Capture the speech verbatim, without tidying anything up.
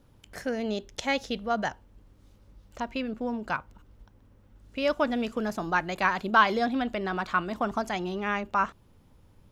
คือนิดแค่คิดว่าแบบถ้าพี่เป็นผู้กำกับพี่ก็ควรจะมีคุณสมบัติในการอธิบายเรื่องที่มันเป็นนามธรรมให้คนเข้าใจง่ายๆปะ